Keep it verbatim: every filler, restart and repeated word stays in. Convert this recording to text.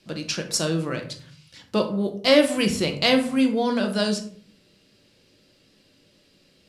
but he trips over it. But everything, every one of those